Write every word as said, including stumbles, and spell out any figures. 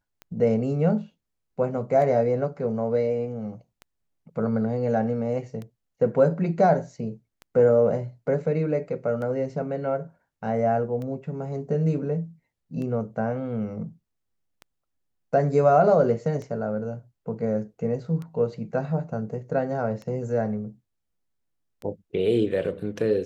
de niños, pues no quedaría bien lo que uno ve en, por lo menos en el anime ese. ¿Se puede explicar? Sí, pero es preferible que para una audiencia menor haya algo mucho más entendible y no tan, tan llevado a la adolescencia, la verdad, porque tiene sus cositas bastante extrañas a veces ese anime. Ok, de repente